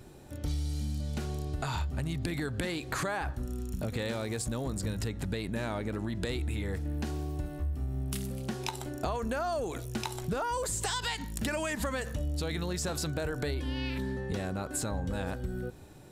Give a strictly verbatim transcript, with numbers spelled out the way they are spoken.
Ah, I need bigger bait. Crap. Okay, well, I guess no one's gonna take the bait now. I gotta rebait here. Oh no! No, stop it! Get away from it! So I can at least have some better bait. Yeah, not selling that.